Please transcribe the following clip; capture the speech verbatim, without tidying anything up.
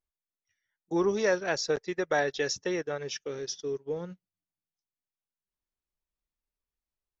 گروهی از اساتید برجستهی دانشگاه سوربن